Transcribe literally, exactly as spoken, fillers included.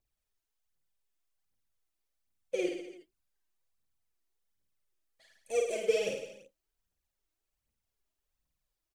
El, el, el de